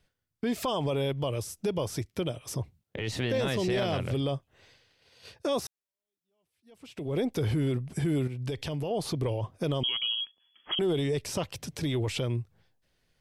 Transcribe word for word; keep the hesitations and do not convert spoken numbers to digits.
Fy fan vad det bara, det bara sitter där alltså. Är det svinnice? Det är en sån jävla... Alltså, jag förstår inte hur, hur det kan vara så bra. En annan... Nu är det ju exakt tre år sedan